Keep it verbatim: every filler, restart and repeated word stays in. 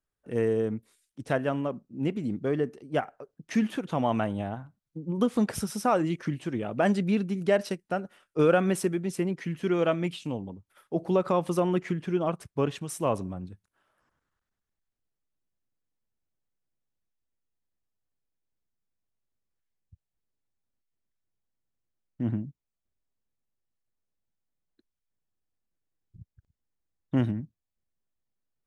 Eee, İtalyanlar ne bileyim böyle ya kültür tamamen ya. Lafın kısası sadece kültür ya. Bence bir dil gerçekten öğrenme sebebin senin kültürü öğrenmek için olmalı. O kulak hafızanla kültürün artık barışması lazım bence. Hı hı. Hı hı.